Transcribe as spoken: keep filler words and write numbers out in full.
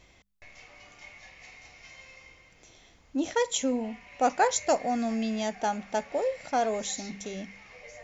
не хочу пока что он у меня там такой хорошенький